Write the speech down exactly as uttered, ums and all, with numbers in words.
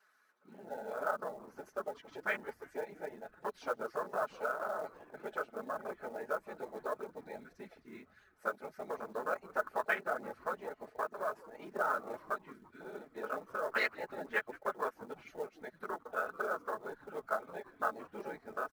No, zdecydować, gdzie ta inwestycja i za ile potrzeby są nasze. Chociażby mamy kanalizację do budowy, budujemy w tej chwili centrum samorządowe i ta kwota idealnie wchodzi jako wkład własny. Idealnie wchodzi w bieżący rok. A jak nie, to będzie jako wkład własny do przyszłorocznych dróg dojazdowych, lokalnych. Mamy już dużo ich